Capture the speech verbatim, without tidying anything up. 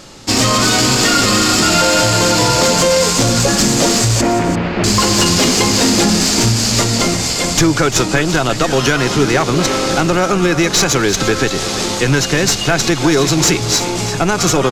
Two coats of paint and a double journey through the ovens, and there are only the accessories to be fitted. In this case, plastic wheels and seats. And that's a sort of